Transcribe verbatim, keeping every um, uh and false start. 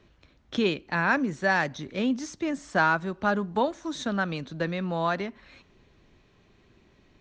Que a amizade é indispensável para o bom funcionamento da memória